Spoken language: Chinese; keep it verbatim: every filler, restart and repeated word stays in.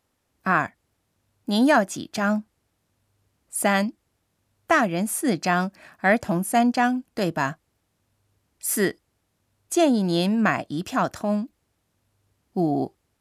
二、您要几张？三、大人四张，儿童三张，对吧？四、建议您买一票通。五、